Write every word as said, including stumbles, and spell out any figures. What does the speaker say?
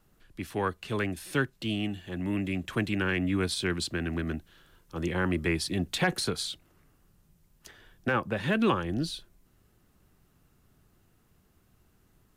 before killing thirteen and wounding twenty-nine U S servicemen and women on the Army base in Texas. Now, the headlines